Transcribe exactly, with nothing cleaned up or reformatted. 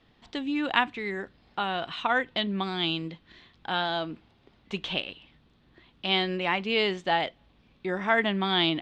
of you after your uh, heart and mind um, decay. And the idea is that your heart and mind